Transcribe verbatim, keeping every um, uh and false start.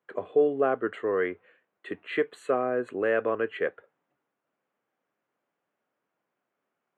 a whole laboratory to chip-size lab on a chip.